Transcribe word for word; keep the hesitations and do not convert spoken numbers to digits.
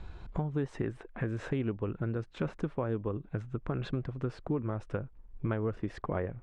All this is as assailable and as justifiable as the punishment of the schoolmaster, my worthy squire.